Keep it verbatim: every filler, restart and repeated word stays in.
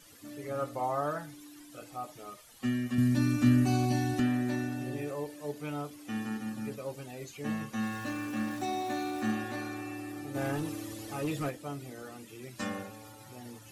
You got a bar, that top note. You need to open up, get the open A string. And then I use my thumb here on G. Then